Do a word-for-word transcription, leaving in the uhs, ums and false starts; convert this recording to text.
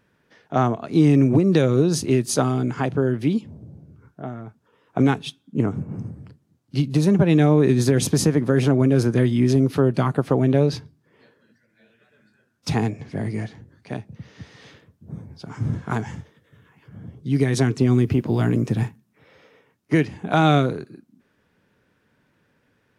Um, in Windows, it's on Hyper-V. Uh, I'm not, you know, does anybody know, is there a specific version of Windows that they're using for Docker for Windows? ten, very good, okay. So I'm, you guys aren't the only people learning today. Good. Uh,